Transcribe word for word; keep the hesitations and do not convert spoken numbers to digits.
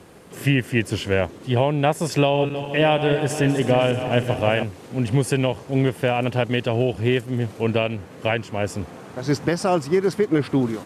viel, viel zu schwer. Die hauen nasses Laub, Erde ist denen egal, einfach rein. Und ich muss den noch ungefähr anderthalb Meter hoch heben und dann reinschmeißen. Das ist besser als jedes Fitnessstudio.